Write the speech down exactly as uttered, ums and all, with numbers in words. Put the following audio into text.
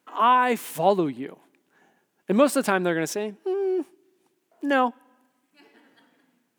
I follow you. And most of the time they're going to say, mm, no.